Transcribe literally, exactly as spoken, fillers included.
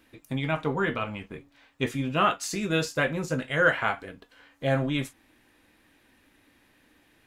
and you don't have to worry about anything. If you do not see this, that means an error happened, and we've